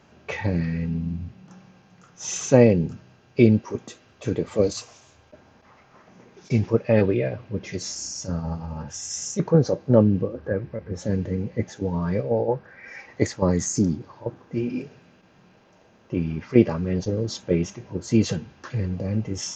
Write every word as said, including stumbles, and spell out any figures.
can send input to the first input area, which is a sequence of number that representing x, y, or x, y, z of the the three-dimensional space, the position, and then this